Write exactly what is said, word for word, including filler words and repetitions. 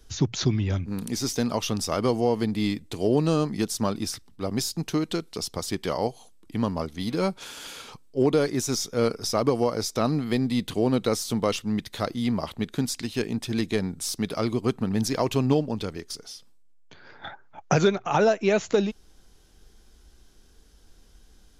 subsumieren. Ist es denn auch schon Cyberwar, wenn die Drohne jetzt mal Islamisten tötet? Das passiert ja auch immer mal wieder. Oder ist es äh, Cyberwar erst dann, wenn die Drohne das zum Beispiel mit K I macht, mit künstlicher Intelligenz, mit Algorithmen, wenn sie autonom unterwegs ist? Also in allererster Linie